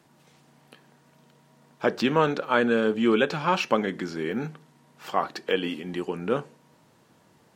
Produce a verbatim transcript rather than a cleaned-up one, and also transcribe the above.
Hat jemand eine violette Haarspange gesehen? Fragt Elli in die Runde.